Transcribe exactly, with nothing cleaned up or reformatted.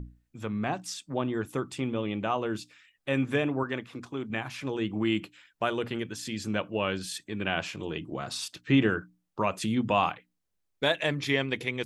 the Mets, one year, thirteen million dollars. And then we're going to conclude National League Week by looking at the season that was in the National League West. Peter, brought to you by BetMGM, the king of